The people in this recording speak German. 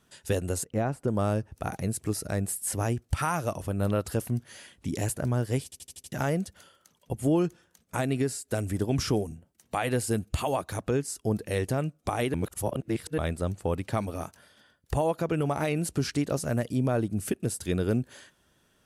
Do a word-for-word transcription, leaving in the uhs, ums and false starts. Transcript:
werden das erste Mal bei eins plus eins zwei Paare aufeinandertreffen, die erst einmal recht eint, obwohl einiges dann wiederum schon. Beides sind Power Couples und Eltern, beide gemeinsam vor die Kamera. Power Couple Nummer eins besteht aus einer ehemaligen Fitnesstrainerin,